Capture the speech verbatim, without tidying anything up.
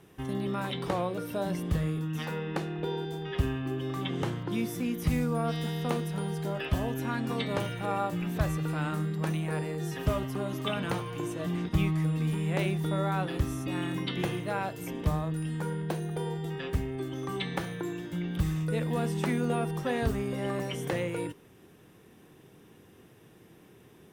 then you might call a first date. You see two of the photons got all tangled up. Our professor found when he had his photos done up. He said, you can be A for Alice and B, that's Bob. It was true love clearly as they